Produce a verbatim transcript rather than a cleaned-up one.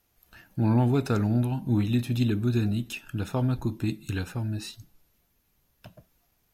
On l'envoie à Londres où il étudie la botanique, la pharmacopée et la pharmacie.